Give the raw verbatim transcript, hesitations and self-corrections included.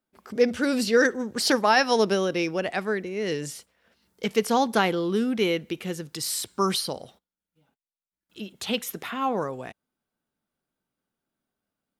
improves your survival ability, whatever it is, if it's all diluted because of dispersal, it takes the power away.